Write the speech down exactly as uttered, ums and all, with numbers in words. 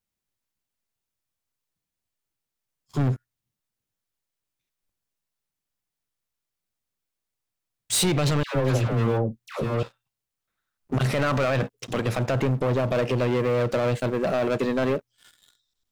Mm. Sí, pásame algo de juego. Más que nada, por a ver, porque falta tiempo ya para que lo lleve otra vez al, al veterinario.